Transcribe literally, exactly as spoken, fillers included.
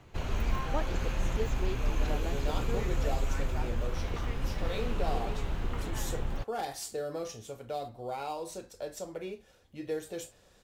What is the easiest way to Jalan? Not doing a job explaining the emotions. Train dogs to suppress their emotions. So if a dog growls at, at somebody, you, there's there's